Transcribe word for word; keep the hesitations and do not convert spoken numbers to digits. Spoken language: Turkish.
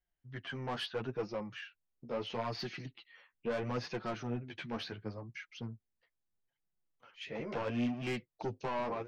bütün maçları kazanmış. Daha sonra Hansi Flick Real Madrid'e karşı oynadı, bütün maçları kazanmış bu sene. Şey mi? Kupa, Kupa,